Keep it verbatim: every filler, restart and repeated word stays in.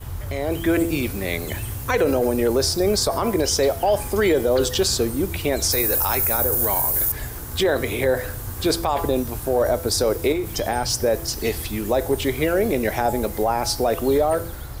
and good evening. I don't know when you're listening, so I'm going to say all three of those just so you can't say that I got it wrong. Jeremy here, just popping in before episode eight to ask that if you like what you're hearing and you're having a blast like we are,